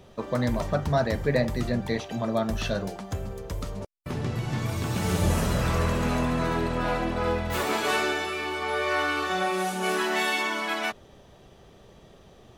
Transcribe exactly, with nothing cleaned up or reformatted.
લોકોને મફતમાં rapid antigen test મળવાનું શરૂ.